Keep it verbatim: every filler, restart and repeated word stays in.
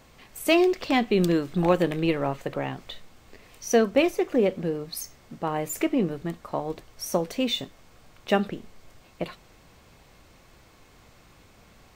Sand can't be moved more than a meter off the ground. So basically it moves by a skipping movement called saltation, jumping. It